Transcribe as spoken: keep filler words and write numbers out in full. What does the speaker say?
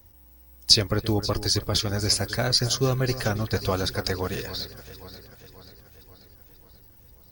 Siempre tuvo participaciones destacadas en sudamericanos de todas las categorías.